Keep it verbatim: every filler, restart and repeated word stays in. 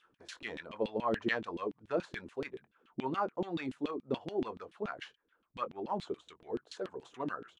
The skin of a large antelope, thus inflated, will not only float the whole of the flesh, but will also support several swimmers.